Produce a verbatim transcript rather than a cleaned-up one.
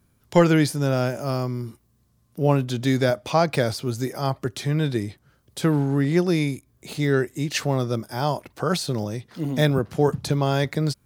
part of the reason that I um, wanted to do that podcast was the opportunity to really hear each one of them out personally mm-hmm. and report to my cons-